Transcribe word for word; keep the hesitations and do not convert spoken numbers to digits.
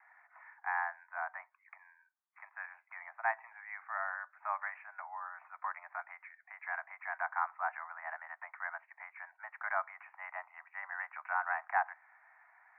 And uh, thank you. You can consider just giving us an iTunes review for our celebration or supporting us on Patreon, Patreon at patreon.com slash overly animated. Thank you very much to patrons Mitch, Cordell, Beatrice, Nate, Andy, Jamie, Rachel, John, Ryan, Catherine.